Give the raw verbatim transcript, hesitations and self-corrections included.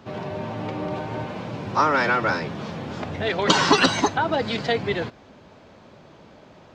All right, all right. Hey, Horsey, how about you take me to...